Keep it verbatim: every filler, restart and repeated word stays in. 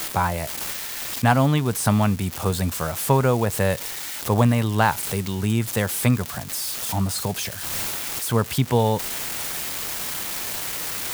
buy it. Not only would someone be posing for a photo with it, but when they left, they'd leave their fingerprints on the sculpture. So where people